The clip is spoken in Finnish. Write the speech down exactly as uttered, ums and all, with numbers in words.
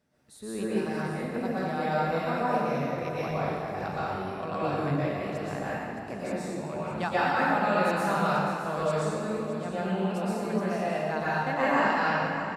syitä, minkä takia on vaikeampi vaihtaa olla myönteistä keskustelua. Ja aika paljon samat toistuvat. Ja muun muassa se, että